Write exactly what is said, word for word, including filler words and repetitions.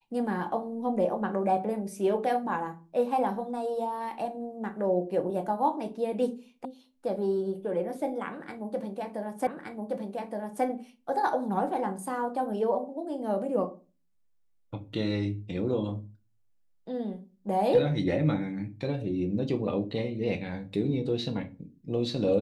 Nhưng mà ông hôm đấy ông mặc đồ đẹp lên một xíu, cái ông bảo là ê hay là hôm nay à, em mặc đồ kiểu giày cao gót này kia đi, tại vì kiểu đấy nó xinh lắm, anh muốn chụp hình cho em thật là xinh, anh muốn chụp hình cho em thật là xinh. Ờ, tức là ông nói phải làm sao cho người yêu ông cũng có nghi ngờ mới được. Ok, hiểu luôn. Ừ, Cái đấy. đó thì dễ mà, cái đó thì nói chung là ok, dễ dàng à, kiểu như tôi sẽ mặc, tôi sẽ lựa